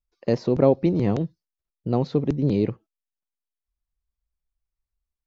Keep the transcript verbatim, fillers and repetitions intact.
É sobre a opinião, não sobre dinheiro.